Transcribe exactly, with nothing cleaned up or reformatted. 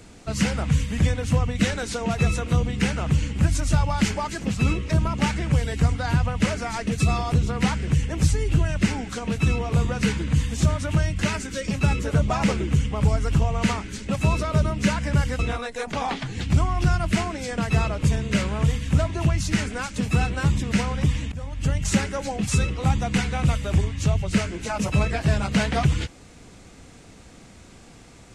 A sinner, beginners for beginners, so I guess I'm no beginner. This is how I spark it, put loot in my pocket. When it comes to having pleasure, I get hard as a rocket. M C Grand Poo coming through all the residue. The songs remain classic, dating back to the Babalu. My boys are calling out. The fools out of them jocking, I get down Lincoln Park. No, I'm not a phony, and I got a tenderoni. Love the way she is, not too fat, not too bony. Don't drink Sanka, won't sink like a tanker. Knock the boots off a certain Casablanca, and I thank her.